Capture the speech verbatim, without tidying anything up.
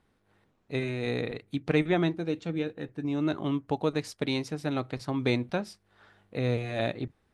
Eh, y previamente, de hecho, había he tenido una- un poco de experiencias en lo que son ventas. eh,